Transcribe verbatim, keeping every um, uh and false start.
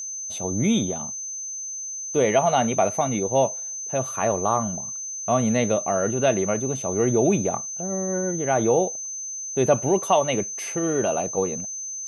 小鱼一样。对，然后呢，你把它放进去以后，它有海有浪嘛，然后你那个饵就在里面，就跟小鱼儿游一样，嘚儿就这样游。对，它不是靠那个吃的来勾引它。